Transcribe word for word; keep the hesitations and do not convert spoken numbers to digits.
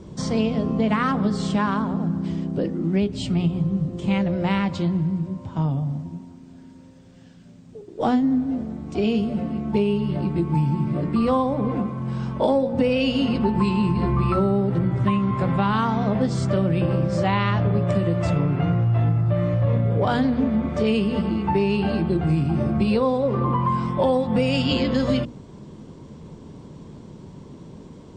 Said that I was sharp, but rich men can't imagine Paul. One day, baby, we'll be old. Oh, baby, we'll be old and think of all the stories that we could have told. One day, baby, we'll be old. Oh, baby, we